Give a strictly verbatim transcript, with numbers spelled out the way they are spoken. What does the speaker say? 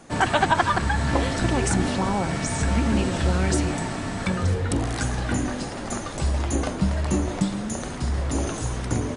I'd like some flowers. I think we needed flowers here.